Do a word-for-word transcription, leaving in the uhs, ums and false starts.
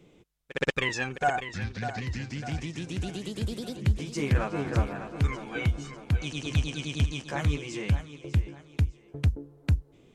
presenta D J Rada Ikani D J